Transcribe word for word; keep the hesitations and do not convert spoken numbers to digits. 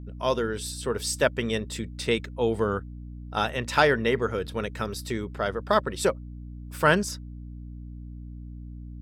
others sort of stepping in to take over uh, entire neighborhoods when it comes to private property. So, friends,